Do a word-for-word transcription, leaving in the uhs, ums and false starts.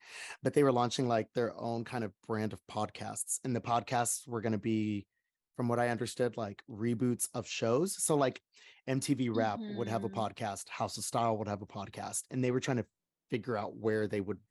but they were launching like their own kind of brand of podcasts, and the podcasts were going to be, from what I understood, like reboots of shows. So like M T V Rap mm-hmm. would have a podcast, House of Style would have a podcast, and they were trying to figure out where they would